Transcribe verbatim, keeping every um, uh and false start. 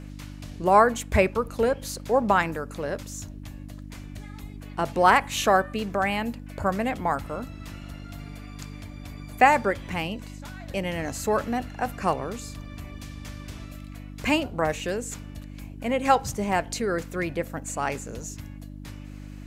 large paper clips or binder clips, a black Sharpie brand permanent marker, fabric paint in an assortment of colors, paint brushes, and it helps to have two or three different sizes,